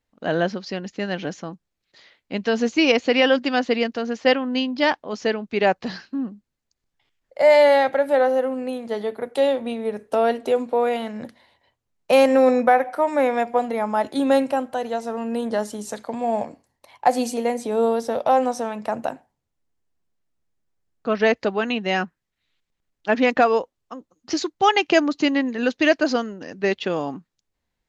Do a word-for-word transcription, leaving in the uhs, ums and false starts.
la- las opciones, tienes razón. Entonces sí, eh, sería la última, sería entonces ser un ninja o ser un pirata. Eh, prefiero ser un ninja. Yo creo que vivir todo el tiempo en, en un barco me, me pondría mal. Y me encantaría ser un ninja, así ser como así silencioso. Oh, no sé, me encanta. Correcto, buena idea. Al fin y al cabo, aun- se supone que ambos tienen, los piratas son, eh, de hecho,